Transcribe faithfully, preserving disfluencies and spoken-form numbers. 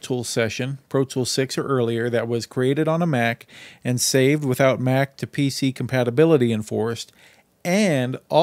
Tools session, Pro Tools six or earlier, that was created on a Mac and saved without Mac to P C compatibility enforced, and